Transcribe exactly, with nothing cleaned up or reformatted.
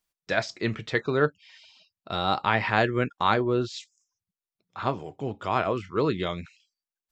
desk in particular, uh, I had when I was, oh, oh God, I was really young.